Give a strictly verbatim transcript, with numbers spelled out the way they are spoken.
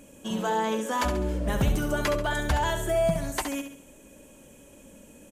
Ivaiza na vitu vangopanga sensi